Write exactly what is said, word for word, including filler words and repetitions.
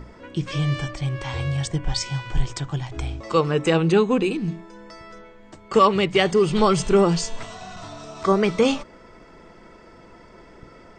y ciento treinta años de pasión por el chocolate. Cómete a un yogurín. Cómete a tus monstruos. Cómete